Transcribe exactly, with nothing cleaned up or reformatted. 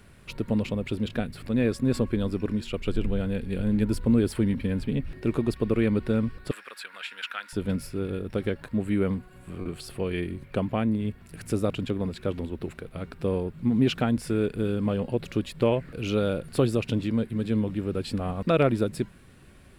koszty ponoszone przez mieszkańców. To nie jest, nie są pieniądze burmistrza przecież, bo ja nie, ja nie dysponuję swoimi pieniędzmi, tylko gospodarujemy tym, co wypracują nasi mieszkańcy, więc tak jak mówiłem w, w swojej kampanii, chcę zacząć oglądać każdą złotówkę. Tak? To mieszkańcy mają odczuć to, że coś zaoszczędzimy i będziemy mogli wydać na, na realizację